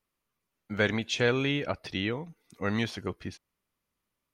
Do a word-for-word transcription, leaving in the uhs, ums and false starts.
Vermicelli a trio or musical pieces?